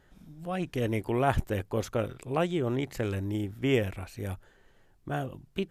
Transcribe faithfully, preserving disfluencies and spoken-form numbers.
vaikea niin kuin lähteä, koska laji on itselle niin vieras ja mä